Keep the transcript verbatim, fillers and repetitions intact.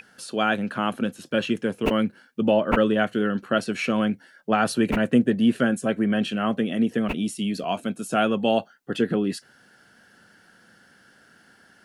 swag and confidence, especially if they're throwing the ball early after their impressive showing last week. And I think the defense, like we mentioned, I don't think anything on E C U's offensive side of the ball, particularly